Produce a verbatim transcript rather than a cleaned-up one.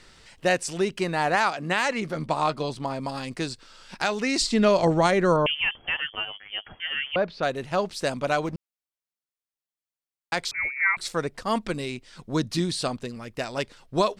that's leaking that out. And that even boggles my mind, because at least, you know, a writer or a website, it helps them. But I would actually for the company would do something like that. Like, what